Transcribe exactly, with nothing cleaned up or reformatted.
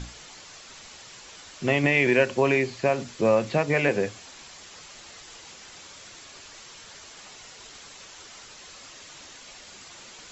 नहीं नहीं, विराट कोहली इस साल अच्छा खेले थे।